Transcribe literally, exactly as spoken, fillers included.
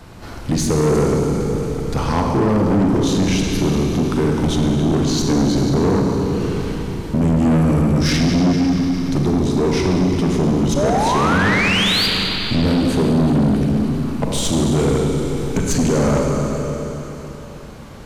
Lista të hapura dhe njëkohësisht duke konsoliduar sistemin zgjedhor me një ndryshim të domosdoshëm të formulës koalicioni nga një formulë absurde e cila